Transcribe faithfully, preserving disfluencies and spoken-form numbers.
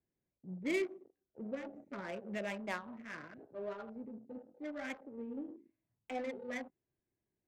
This website that I now have allows you to book directly, and it lets